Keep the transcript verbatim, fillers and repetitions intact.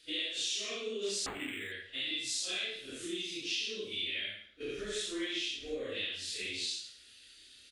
Yet the struggle was severe, and in spite of the freezing chill of the air, the perspiration poured down his face.